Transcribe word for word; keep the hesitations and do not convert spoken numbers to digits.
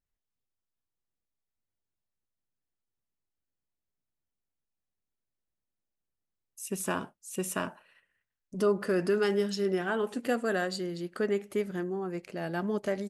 C'est ça, c'est ça. Donc, euh, de manière générale, en tout cas, voilà, j'ai, j'ai connecté vraiment avec la, la mentalité